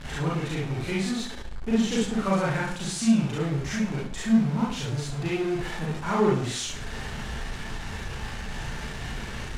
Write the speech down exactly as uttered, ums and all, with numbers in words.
one particular cases, it is just because I have to see during the treatment too much of this daily and hourly stream.